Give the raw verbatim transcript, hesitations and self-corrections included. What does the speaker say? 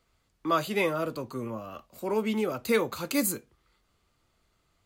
まあ、ヒデンアルト君は滅びには手をかけず、